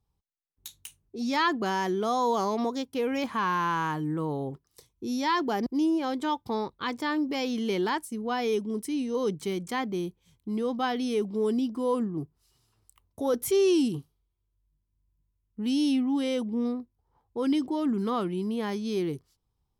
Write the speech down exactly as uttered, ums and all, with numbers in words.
Ìyá àgbà àlọ́ o, àwọn ọmọ kékeré àlọ́. Ìyá àgbà ní ọjọ́ kan, ajá ń gbẹ́ ilẹ̀ láti wá eegun tí yóò jẹ jáde ni ó bá rí eegun onígóòlù. Kò tíì rí irú eegun onígóòlù náà rí ní ayé rẹ̀.